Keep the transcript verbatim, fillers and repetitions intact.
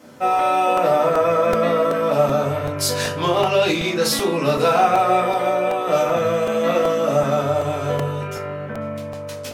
maleïda soledat.